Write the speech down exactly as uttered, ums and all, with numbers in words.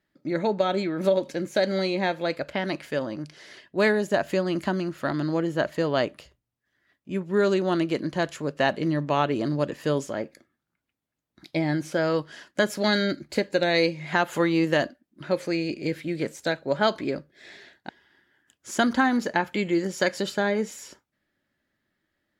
your whole body revolts and suddenly you have like a panic feeling. Where is that feeling coming from and what does that feel like? You really want to get in touch with that in your body and what it feels like. And so that's one tip that I have for you that hopefully if you get stuck will help you. Sometimes after you do this exercise,